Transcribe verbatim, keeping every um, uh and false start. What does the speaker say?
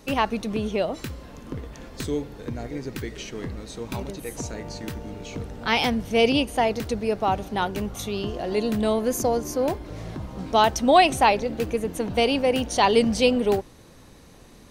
Very happy to be here. So, Nagin is a big show, you know, so how it much is. It excites you to do this show? I am very excited to be a part of Nagin three, a little nervous also, but more excited because it's a very, very challenging role.